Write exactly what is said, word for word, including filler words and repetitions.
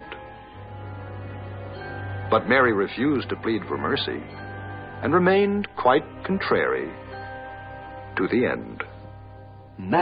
But Mary refused to plead for mercy and remained quite contrary to the end.